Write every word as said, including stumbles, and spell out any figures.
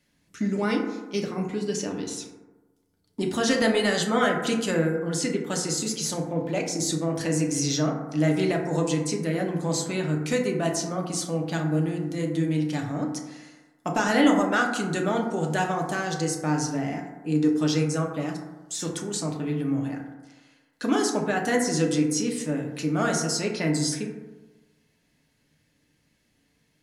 plus loin et de rendre plus de services. Les projets d'aménagement impliquent, on le sait, des processus qui sont complexes et souvent très exigeants. La Ville a pour objectif d'ailleurs de ne construire que des bâtiments qui seront carboneux dès deux mille quarante. En parallèle, on remarque une demande pour davantage d'espaces verts et de projets exemplaires, surtout au centre-ville de Montréal. Comment est-ce qu'on peut atteindre ces objectifs, Clément, et s'assurer que l'industrie